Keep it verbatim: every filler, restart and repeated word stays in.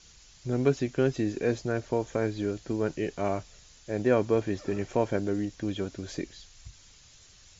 Number Sequence is S nine four five zero two one eight R and date of birth is twenty four February two zero two six.